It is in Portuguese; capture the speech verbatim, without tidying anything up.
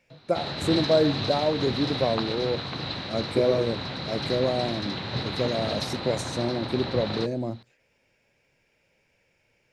Tá, você não vai dar o devido valor àquela, àquela, àquela situação, aquele problema.